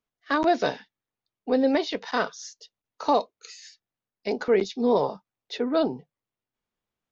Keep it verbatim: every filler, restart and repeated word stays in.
However, when the measure passed, Cox encouraged Moore to run.